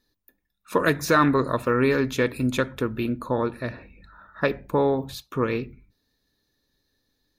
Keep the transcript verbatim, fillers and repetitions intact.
For example of a real jet injector being called a hypospray.